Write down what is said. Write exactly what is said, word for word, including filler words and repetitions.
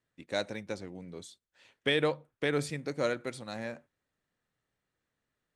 y cada treinta segundos. Pero, pero siento que ahora el personaje